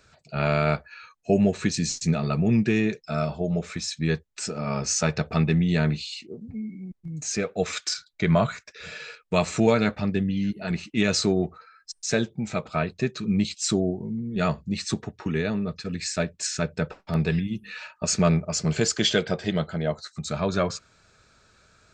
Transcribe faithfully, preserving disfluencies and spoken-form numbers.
Äh, Homeoffice ist in aller Munde. Äh, Homeoffice wird äh, seit der Pandemie eigentlich sehr oft gemacht. War vor der Pandemie eigentlich eher so selten verbreitet und nicht so, ja, nicht so populär. Und natürlich seit, seit der Pandemie, als man, als man festgestellt hat, hey, man kann ja auch von zu Hause aus